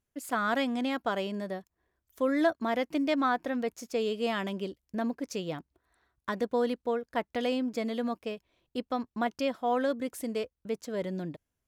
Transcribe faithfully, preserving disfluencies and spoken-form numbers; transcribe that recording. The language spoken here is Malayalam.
സാറെങ്ങനെയാ പറയുന്നത്? ഫുള്ള് മരത്തിൻ്റെ മാത്രം വെച്ച് ചെയ്യുകയാണെങ്കിൽ നമുക്ക് ചെയ്യാം. അത് പോലിപ്പോൾ കട്ടളയും ജനലുമൊക്കെ ഇപ്പം മറ്റേ ഹോളോ ബ്രിക്സിൻ്റെ വെച്ച് വരുന്നുണ്ട്.